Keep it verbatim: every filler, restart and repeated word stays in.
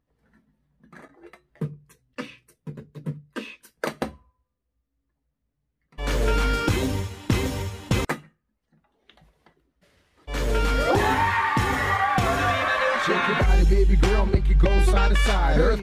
Shake your body, baby girl, make it go side to side. Earth